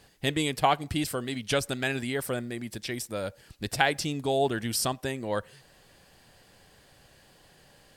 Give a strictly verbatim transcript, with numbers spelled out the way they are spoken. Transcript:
him being a talking piece for maybe just the men of the year for them maybe to chase the, the tag team gold or do something or